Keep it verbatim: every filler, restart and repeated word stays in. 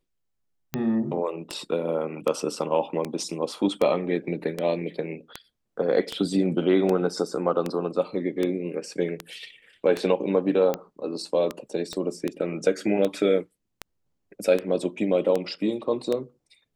Mhm. Und ähm, das ist dann auch mal ein bisschen, was Fußball angeht, mit den gerade mit den äh, explosiven Bewegungen ist das immer dann so eine Sache gewesen. Deswegen war ich dann auch immer wieder, also es war tatsächlich so, dass ich dann sechs Monate, sag ich mal, so Pi mal Daumen spielen konnte.